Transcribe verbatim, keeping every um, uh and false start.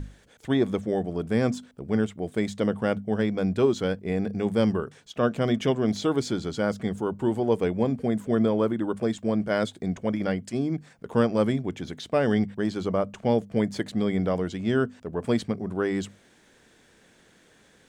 Three of the four will advance. The winners will face Democrat Jorge Mendoza in November. Stark County Children's Services is asking for approval of a one point four mil levy to replace one passed in twenty nineteen. The current levy, which is expiring, raises about twelve point six million dollars a year. The replacement would raise